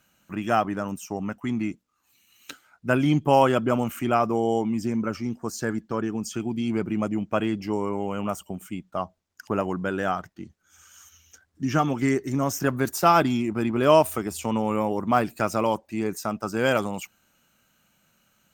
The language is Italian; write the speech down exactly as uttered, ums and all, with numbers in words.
ricapitano, insomma, e quindi da lì in poi abbiamo infilato, mi sembra, cinque o sei vittorie consecutive prima di un pareggio e una sconfitta, quella col Belle Arti. Diciamo che i nostri avversari per i playoff, che sono ormai il Casalotti e il Santa Severa, sono